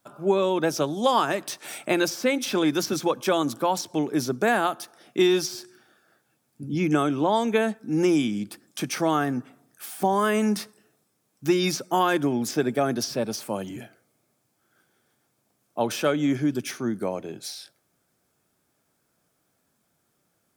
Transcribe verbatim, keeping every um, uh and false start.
world as a light, and essentially this is what John's gospel is about, is you no longer need to try and find these idols that are going to satisfy you. I'll show you who the true God is.